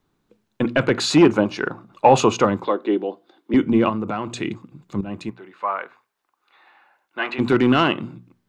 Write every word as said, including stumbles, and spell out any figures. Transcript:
An epic sea adventure, also starring Clark Gable, Mutiny on the Bounty from nineteen thirty-five. nineteen thirty-nine,